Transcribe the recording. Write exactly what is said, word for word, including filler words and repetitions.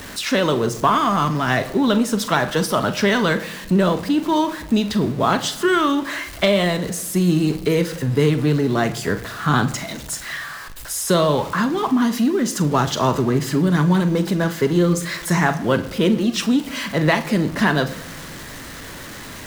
this trailer was bomb, like, ooh, let me subscribe just on a trailer. No, people need to watch through and see if they really like your content. So I want my viewers to watch all the way through, and I want to make enough videos to have one pinned each week, and that can kind of